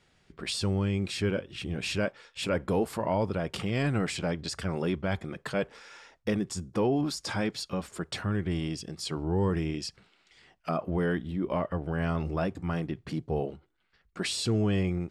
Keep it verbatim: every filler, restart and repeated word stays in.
pursuing? Should I, you know, should I, should I go for all that I can, or should I just kind of lay back in the cut? And it's those types of fraternities and sororities uh, where you are around like-minded people pursuing